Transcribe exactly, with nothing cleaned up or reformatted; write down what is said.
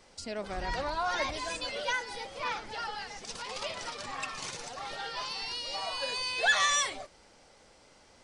rowerem.